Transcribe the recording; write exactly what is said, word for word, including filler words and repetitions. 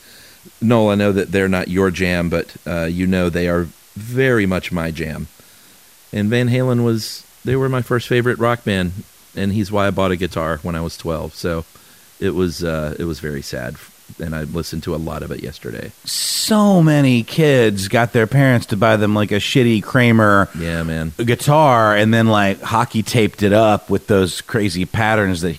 Noel, I know that they're not your jam, but uh, you know they are very much my jam. And Van Halen was, they were my first favorite rock band, and he's why I bought a guitar when I was twelve. So it was uh, it was very sad, and I listened to a lot of it yesterday. So many kids got their parents to buy them like a shitty Kramer yeah, man. guitar, and then like hockey taped it up with those crazy patterns that